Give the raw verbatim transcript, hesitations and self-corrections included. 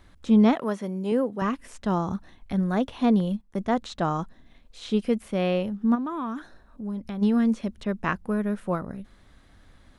Jeanette was a new wax doll, and like Henny, the Dutch doll, she could say "Mama" when anyone tipped her backward or forward.